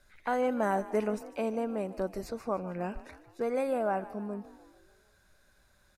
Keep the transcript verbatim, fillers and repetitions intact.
Además de los elementos de su fórmula, suele llevar como